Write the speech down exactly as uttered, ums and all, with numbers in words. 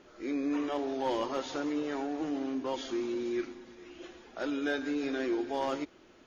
إن الله سميع بصير الذين يظاهرون